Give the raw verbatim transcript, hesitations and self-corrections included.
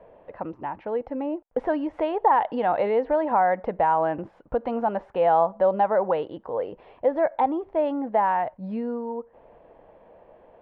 it comes naturally to me. So you say that, you know, it is really hard to balance, put things on a scale. They'll never weigh equally. Is there anything that you